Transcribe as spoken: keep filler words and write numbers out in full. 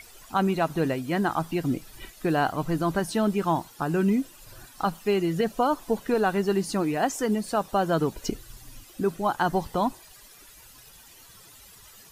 Amir Abdollahian a affirmé que la représentation d'Iran à l'ONU a fait des efforts pour que la résolution U S ne soit pas adoptée. Le point important